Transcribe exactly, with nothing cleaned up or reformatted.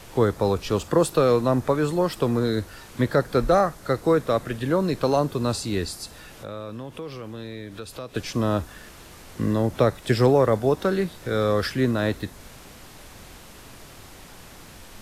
Ой, получилось. Просто нам повезло, что мы, мы как-то, да, какой-то определенный талант у нас есть. Но тоже мы достаточно, ну так, тяжело работали, шли на эти